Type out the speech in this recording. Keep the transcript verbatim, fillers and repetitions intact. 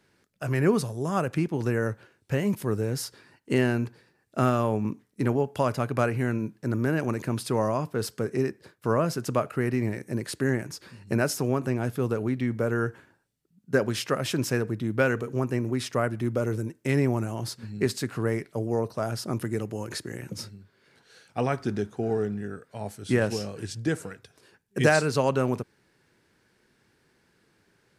I mean, it was a lot of people there paying for this. And, um, you know, we'll probably talk about it here in, in a minute when it comes to our office, but it, for us, it's about creating a, an experience. Mm-hmm. And that's the one thing I feel that we do better, that we strive, I shouldn't say that we do better, but one thing we strive to do better than anyone else mm-hmm. is to create a world-class, unforgettable experience. Mm-hmm. I like the decor in your office yes. as well. It's different. It's, that is all done with the